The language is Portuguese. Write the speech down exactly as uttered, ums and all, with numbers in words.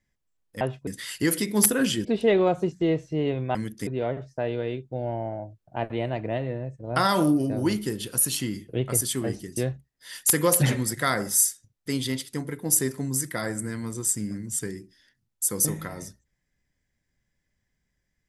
Eu fiquei constrangido. Tu chegou a assistir esse Há muito tempo. Mario que saiu aí com a Ariana Grande, né? Sei lá. Ah, o Então, Wicked? Assisti. Wicked, Assisti o Wicked. assistiu? Você gosta de musicais? Tem gente que tem um preconceito com musicais, né? Mas assim, não sei se é o seu caso.